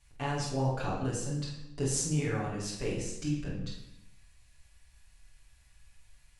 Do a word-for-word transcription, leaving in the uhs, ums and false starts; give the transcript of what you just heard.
As Walcott listened, the sneer on his face deepened.